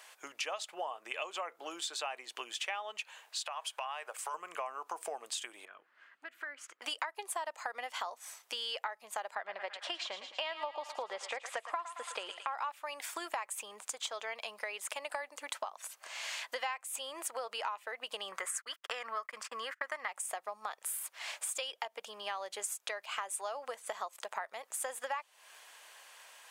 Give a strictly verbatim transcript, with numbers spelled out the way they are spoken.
who just won the Ozark Blues Society's Blues Challenge, stops by the Furman Garner Performance Studio. But first, the Arkansas Department of Health, the Arkansas Department of Education, and local school districts across the state are offering flu vaccines to children in grades kindergarten through twelfth. The vaccines will be offered beginning this week and will continue for the next several months. State epidemiologist Dirk Haslow with the Health Department says the vaccine